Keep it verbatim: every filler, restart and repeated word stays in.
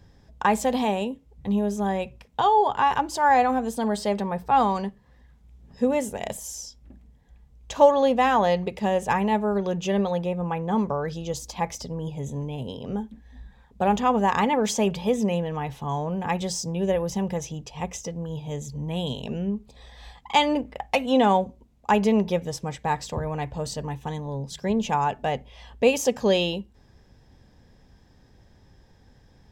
I said, hey, and he was like, oh, I, I'm sorry, I don't have this number saved on my phone. Who is this? Totally valid, because I never legitimately gave him my number. He just texted me his name. But on top of that, I never saved his name in my phone. I just knew that it was him because he texted me his name. And, you know, I didn't give this much backstory when I posted my funny little screenshot, but basically,